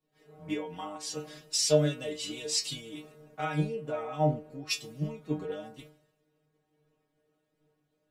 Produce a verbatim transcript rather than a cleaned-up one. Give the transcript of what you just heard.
Biomassa são energias que ainda há um custo muito grande